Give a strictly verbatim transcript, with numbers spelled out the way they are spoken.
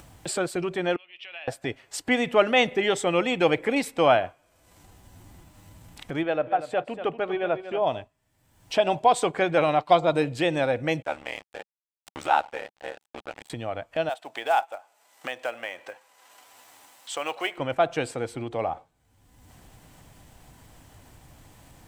essere seduti nei luoghi celesti. Spiritualmente io sono lì dove Cristo è. Rivela, passia tutto per rivelazione. Cioè non posso credere a una cosa del genere mentalmente. Scusate, eh, scusami signore, è una stupidata mentalmente. Sono qui, come faccio a essere seduto là?